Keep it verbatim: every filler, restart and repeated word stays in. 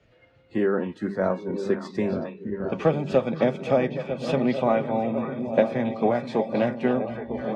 Here in two thousand sixteen, the presence of an F-type seventy-five ohm F M coaxial connector